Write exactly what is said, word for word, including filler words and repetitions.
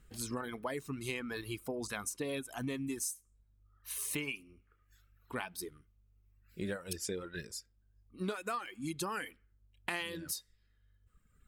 is running away from him and he falls downstairs, and then this thing grabs him. You don't really see what it is. No, no, you don't. And